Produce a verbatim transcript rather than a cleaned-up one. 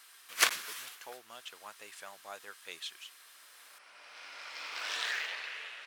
and they couldn't have told much of what they felt by their faces.